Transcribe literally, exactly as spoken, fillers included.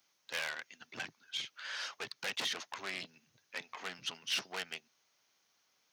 there in the blackness, with patches of green and crimson swimming